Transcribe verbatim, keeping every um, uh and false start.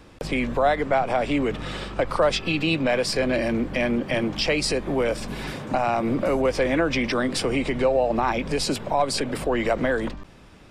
He'd brag about how he would uh, crush E D medicine and, and, and chase it with, um, with an energy drink so he could go all night. This is obviously before you got married.